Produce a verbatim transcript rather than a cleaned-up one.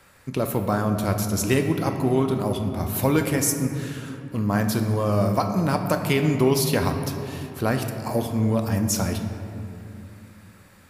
vorbei und hat das Leergut abgeholt und auch ein paar volle Kästen und meinte nur, watten habt ihr keinen Durst gehabt. Vielleicht auch nur ein Zeichen.